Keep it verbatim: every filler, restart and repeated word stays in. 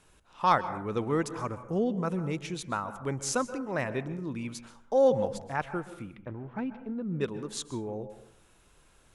Hardly were the words out of Old Mother Nature's mouth when something landed in the leaves almost at her feet and right in the middle of school.